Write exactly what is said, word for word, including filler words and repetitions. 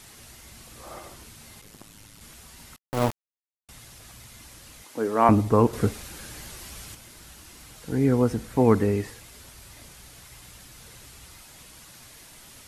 Well, we were on the boat for three or was it four days?